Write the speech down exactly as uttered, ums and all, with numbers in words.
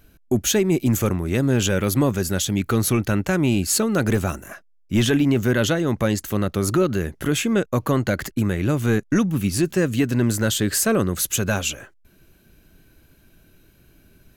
Uprzejmie informujemy, że rozmowy z naszymi konsultantami są nagrywane. Jeżeli nie wyrażają Państwo na to zgody, prosimy o kontakt e-mailowy lub wizytę w jednym z naszych salonów sprzedaży.